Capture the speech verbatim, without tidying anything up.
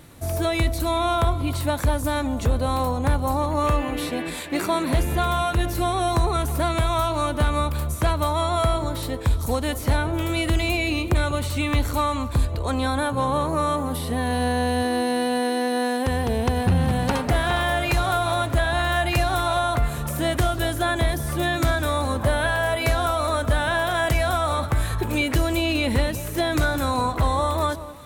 سایه تو هیچ وقت ازم جدا نباشه، میخوام حساب تو از همه آدما سواشه، خودتم میدونی نباشی میخوام دنیا نباشه. دریا دریا صدا بزن اسم منو، دریا دریا میدونی حس منو.